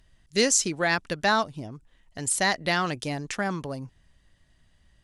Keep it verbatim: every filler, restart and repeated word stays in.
This he wrapped about him, and sat down again trembling.